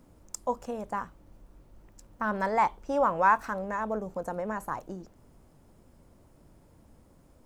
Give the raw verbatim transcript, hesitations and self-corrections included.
โอเคจ้ะตามนั้นแหละพี่หวังว่าครั้งหน้าบอลลูนคงจะไม่มาสายอีก